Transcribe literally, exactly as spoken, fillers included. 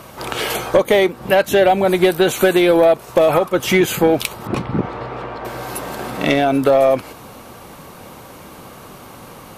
Okay, that's it. I'm going to get this video up. I uh, hope it's useful. And... Uh,